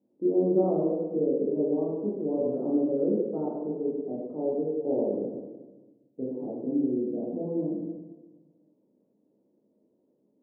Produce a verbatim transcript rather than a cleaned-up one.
The Angara stood in a wash of water on the very spot to which, at Calder's order, it had been moved that morning.